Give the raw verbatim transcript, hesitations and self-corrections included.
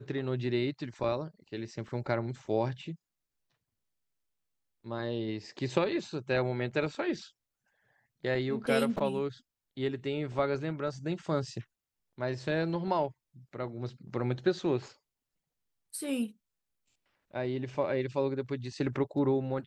treinou direito, ele fala, que ele sempre foi um cara muito forte, mas que só isso, até o momento era só isso. E aí o cara Entendi. falou, e ele tem vagas lembranças da infância, mas isso é normal para algumas, para muitas pessoas. Sim. Aí ele, fa- aí ele falou que depois disso ele procurou um monte,